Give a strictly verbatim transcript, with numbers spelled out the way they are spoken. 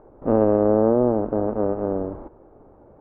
อืมอืมอืมอืม